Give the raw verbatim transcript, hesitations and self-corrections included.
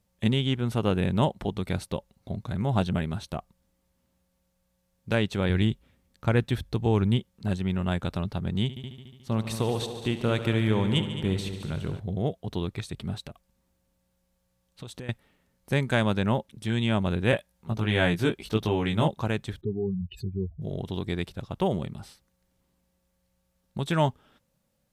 Any Given Saturday のポッドキャスト、今回も始まりました。だいいちわよりカレッジフットボールに馴染みのない方のために、その基礎を知っていただけるようにベーシックな情報をお届けしてきました。そして前回までのじゅうにわまでで、まあ、とりあえず一通りのカレッジフットボールの基礎情報をお届けできたかと思います。もちろん